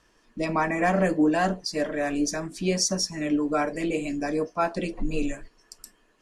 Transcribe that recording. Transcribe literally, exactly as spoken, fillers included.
De manera regular se realizan fiestas en el lugar del legendario Patrick Miller.